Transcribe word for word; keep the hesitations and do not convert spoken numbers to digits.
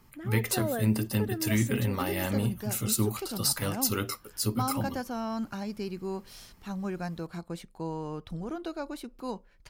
Victor findet den Betrüger in Miami und versucht, das Geld zurückzubekommen.